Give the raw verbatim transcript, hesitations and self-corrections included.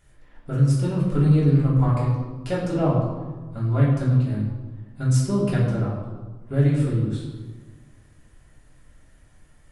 but instead of putting it in her pocket, kept it out and wiped them again, and still kept it out, ready for use.